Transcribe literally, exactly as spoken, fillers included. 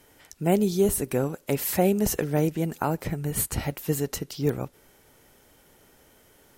Many years ago, a famous Arabian alchemist had visited Europe.